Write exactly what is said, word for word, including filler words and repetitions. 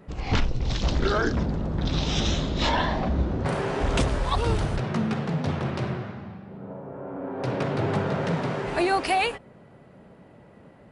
Are you okay?